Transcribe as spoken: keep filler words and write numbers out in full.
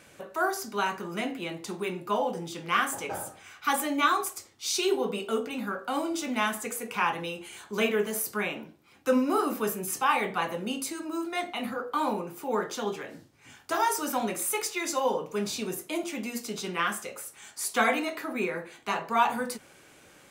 The first Black Olympian to win gold in gymnastics, has announced she will be opening her own gymnastics academy later this spring. The move was inspired by the Me Too movement and her own four children. Dawes was only six years old when she was introduced to gymnastics, starting a career that brought her to